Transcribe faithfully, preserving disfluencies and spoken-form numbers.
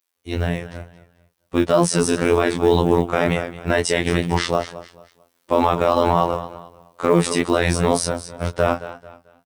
И на это. Пытался закрывать голову руками, натягивать бушлат. Помогало мало. Кровь текла из носа, рта.